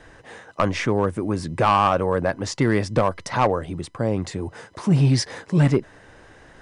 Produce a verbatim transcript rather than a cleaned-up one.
Unsure if it was God or that mysterious dark tower he was praying to. Please, let it...